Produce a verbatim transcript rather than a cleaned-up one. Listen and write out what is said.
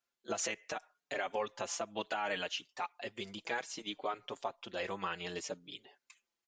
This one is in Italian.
La setta era volta a sabotare la città e vendicarsi di quanto fatto dai Romani alle Sabine.